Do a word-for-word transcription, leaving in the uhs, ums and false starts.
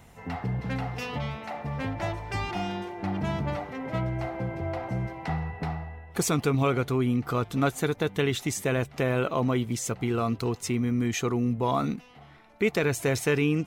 Köszöntöm hallgatóinkat nagy szeretettel és tisztelettel a mai Visszapillantó című műsorunkban. Péter Eszter szerint